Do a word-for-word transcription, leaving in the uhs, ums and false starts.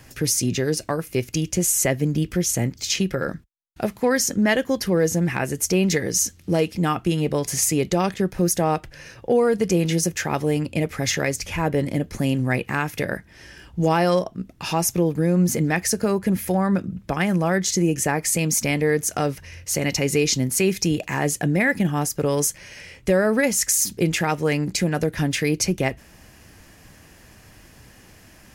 procedures are fifty to seventy percent cheaper. Of course, medical tourism has its dangers, like not being able to see a doctor post-op or the dangers of traveling in a pressurized cabin in a plane right after. While hospital rooms in Mexico conform by and large to the exact same standards of sanitization and safety as American hospitals, there are risks in traveling to another country to get